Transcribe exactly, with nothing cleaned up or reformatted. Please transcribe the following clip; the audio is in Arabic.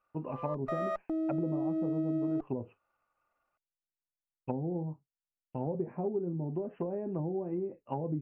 خد اسعاره تعلى قبل ما العشرة درجم دول يخلصوا. فهو فهو بيحول الموضوع شويه ان هو ايه، هو